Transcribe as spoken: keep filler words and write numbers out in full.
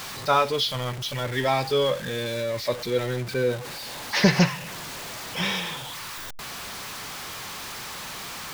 stato, sono, sono arrivato e ho fatto veramente